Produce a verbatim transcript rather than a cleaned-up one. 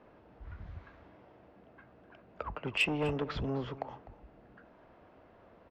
включи яндекс музыку